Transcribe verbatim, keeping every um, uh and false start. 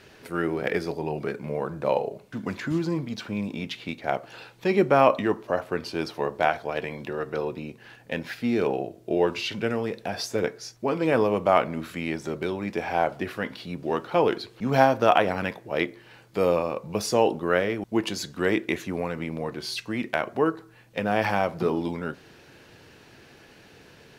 through is a little bit more dull. When choosing between each keycap, think about your preferences for backlighting, durability, and feel, or just generally aesthetics. One thing I love about Nufy is the ability to have different keyboard colors. You have the Ionic White, the Basalt Gray, which is great if you want to be more discreet at work, and I have the Lunar.